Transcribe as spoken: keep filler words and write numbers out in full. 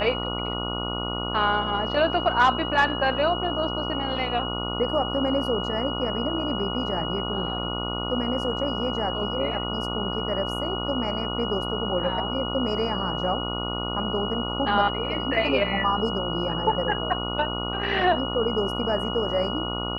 हाँ हाँ चलो, तो फिर आप भी प्लान कर रहे हो अपने दोस्तों से मिलने का? देखो अब तो मैंने सोचा है कि अभी ना मेरी बेटी जा रही है टूर पे, तो मैंने सोचा ये जाती है अपनी स्कूल की तरफ से, तो मैंने अपने दोस्तों को बोल रखा है तो मेरे यहाँ आ जाओ, हम दो दिन खूब घुमा भी दूंगी यहाँ इधर उधर, थोड़ी दोस्ती बाजी तो हो जाएगी।